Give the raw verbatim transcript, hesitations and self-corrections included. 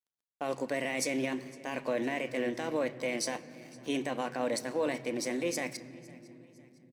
Alkuperäisen ja tarkoin määritellyn tavoitteensa hintavakaudesta huolehtimisen lisäksi